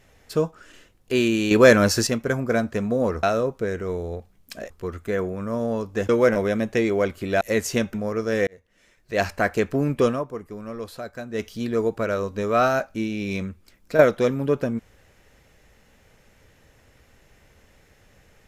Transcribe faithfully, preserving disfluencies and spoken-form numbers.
Y bueno, ese siempre es un gran temor, pero eh, porque uno, de, bueno, obviamente vivo alquilar, es siempre temor de, de hasta qué punto, ¿no? Porque uno lo sacan de aquí, luego para dónde va y claro, todo el mundo también